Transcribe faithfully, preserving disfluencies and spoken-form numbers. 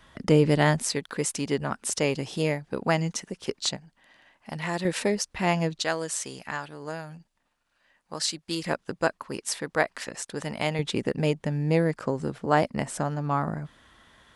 David answered Christy did not stay to hear, but went into the kitchen and had her first pang of jealousy out alone, while she beat up the buckwheats for breakfast with an energy that made them miracles of lightness on the morrow.